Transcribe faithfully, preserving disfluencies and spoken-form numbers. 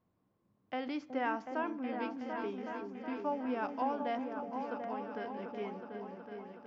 At least there are some relief days before we are all left disappointed again.